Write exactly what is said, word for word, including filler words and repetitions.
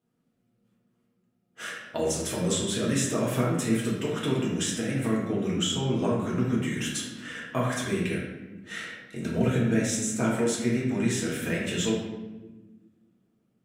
Als het van de socialisten afhangt, heeft de tocht door de woestijn van Conde Rousseau lang genoeg geduurd. Acht weken. In de morgen wijst Stavros Keniporis er fijntjes op.